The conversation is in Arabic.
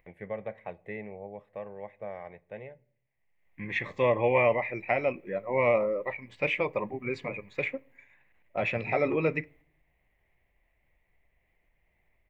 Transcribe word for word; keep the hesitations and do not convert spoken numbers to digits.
كان في بردك حالتين وهو اختار واحدة عن التانية. مش اختار، هو راح الحاله، يعني هو راح المستشفى وطلبوه بالاسم عشان المستشفى، عشان الحاله الاولى دي.